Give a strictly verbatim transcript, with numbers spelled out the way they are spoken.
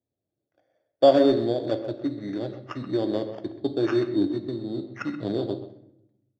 Parallèlement, la pratique du lance-fluids urbains s'est propagée aux États-Unis puis en Europe.